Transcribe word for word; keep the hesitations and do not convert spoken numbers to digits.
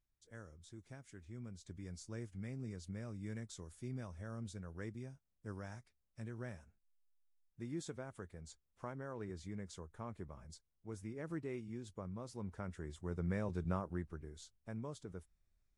Arabs who captured humans to be enslaved mainly as male eunuchs or female harems in Arabia, Iraq, and Iran. The use of Africans, primarily as eunuchs or concubines, was the everyday use by Muslim countries where the male did not reproduce, and most of the